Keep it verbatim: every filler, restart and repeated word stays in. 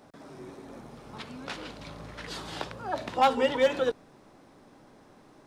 पाँच मेरी मेरी तो